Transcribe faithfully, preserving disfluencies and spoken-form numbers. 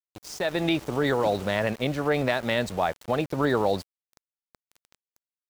seventy-three-year-old man and injuring that man's wife. twenty-three-year-olds